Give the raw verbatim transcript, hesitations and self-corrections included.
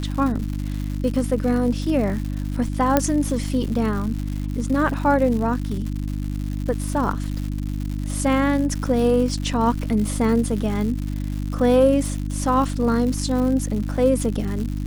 harm, because the ground here, for thousands of feet down, is not hard and rocky, but soft. Sands, clays, chalk, and sands again, clays, soft limestones, and clays again,